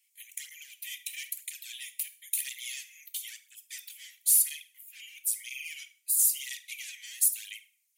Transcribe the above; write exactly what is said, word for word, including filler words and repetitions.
gréco-catholique ukrainienne qui a pour patron Saint Volodymyr s'y est également installée.